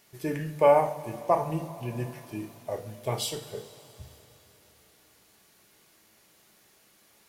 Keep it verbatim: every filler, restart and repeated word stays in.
Il est élu par et parmi les députés, à bulletin secret.